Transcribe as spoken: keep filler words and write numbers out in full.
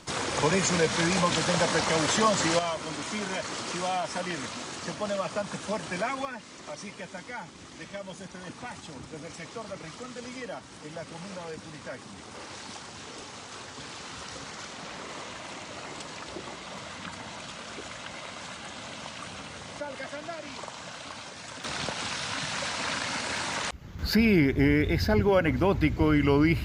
Por eso le pedimos que tenga precaución si va a conducir, si va a salir. Se pone bastante fuerte el agua, así que hasta acá dejamos este despacho desde el sector del Rincón de la Higuera, en la comuna de Punitaqui. ¡Salga, Sandari! Sí, eh, es algo anecdótico y lo dije